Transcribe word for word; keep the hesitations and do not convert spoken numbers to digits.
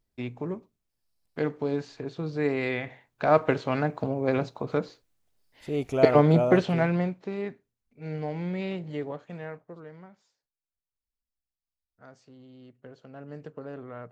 ridículo, pero pues eso es de cada persona, cómo ve las cosas. Sí, Pero a claro, mí cada quien. personalmente no me llegó a generar problemas así personalmente fuera de la